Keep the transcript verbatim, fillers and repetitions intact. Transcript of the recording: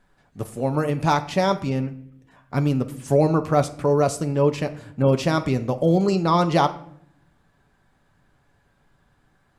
The former Impact champion, I mean the former Pro Wrestling Noah cha Noah champion, the only non-Jap...